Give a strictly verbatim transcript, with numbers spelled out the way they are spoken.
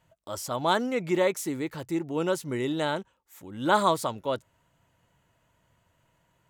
असामान्य गिरायक सेवेखातीर बोनस मेळिल्ल्यान फुल्लां हांव सामकोच.